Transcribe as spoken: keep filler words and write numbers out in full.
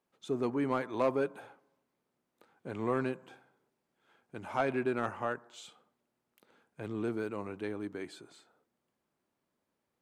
so that we might love it and learn it and hide it in our hearts and live it on a daily basis.